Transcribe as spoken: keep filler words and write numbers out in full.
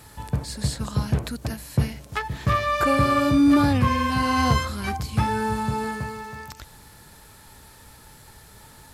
Ce sera tout à fait comme à la radio.